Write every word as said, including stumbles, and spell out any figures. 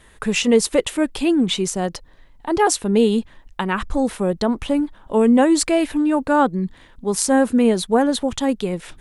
"Cushion is fit for a king," she said, "and as for me, an apple for a dumpling or a nosegay from your garden will serve me as well as what I give."